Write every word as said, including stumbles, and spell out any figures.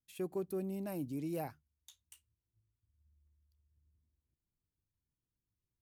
Sokoto ní Nàìjíríà.